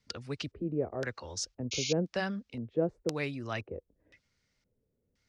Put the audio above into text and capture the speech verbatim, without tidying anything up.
of Wikipedia articles and present them in just the way you like it.